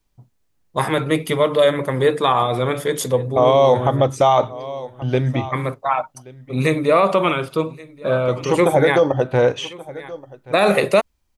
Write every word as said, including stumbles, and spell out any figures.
واحمد مكي برضو ايام ما كان بيطلع زمان في اتش دبور اه، ومحمد سعد، الليمبي. ومحمد سعد والليمبي. اه طبعا عرفتهم. آه كنت شفت بشوفهم الحاجات دي يعني. ولا ما لحقتهاش؟ لا لحقتها.